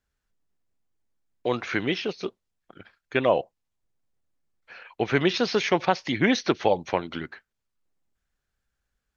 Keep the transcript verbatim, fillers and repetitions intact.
Und für mich ist es, genau. Und für mich ist es schon fast die höchste Form von Glück.